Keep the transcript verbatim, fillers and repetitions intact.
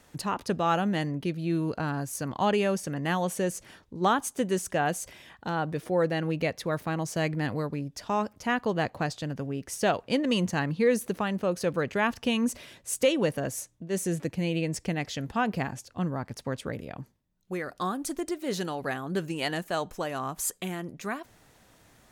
top to bottom and give you uh, some audio, some analysis, lots to discuss uh, before then we get to our final segment where we talk, tackle that question of the week. So in the meantime, here's the fine folks over at DraftKings. Stay with us. This is the Canadians Connection podcast on Rocket Sports Radio. We're on to the divisional round of the N F L playoffs, and draft